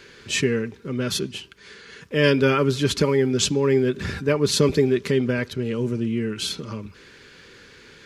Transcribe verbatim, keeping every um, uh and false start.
shared a message. And uh, I was just telling him this morning that that was something that came back to me over the years. Um,